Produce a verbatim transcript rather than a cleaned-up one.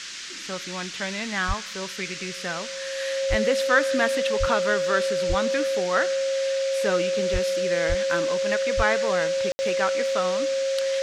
So if you want to turn in now, feel free to do so. And this first message will cover verses one through four. So you can just either um, open up your Bible or pick, take out your phone.